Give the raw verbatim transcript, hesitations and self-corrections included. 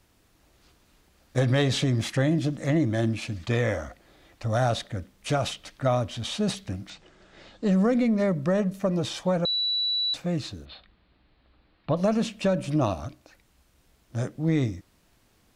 It may seem strange that any men should dare to ask a just God's assistance in wringing their bread from the sweat of faces. But let us judge not that we